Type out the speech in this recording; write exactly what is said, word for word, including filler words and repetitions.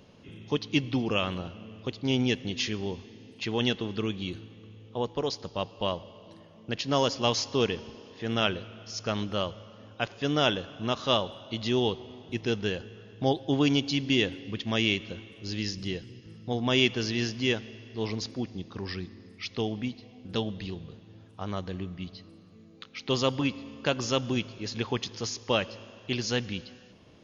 Хоть и дура она, хоть в ней нет ничего, чего нету в других. А вот просто попал. Начиналась лавстори, в финале скандал. А в финале нахал, идиот и т.д. Мол, увы, не тебе быть моей-то звезде. Мол, в моей-то звезде должен спутник кружить. Что убить? Да убил бы, а надо любить. Что забыть? Как забыть, если хочется спать или забить?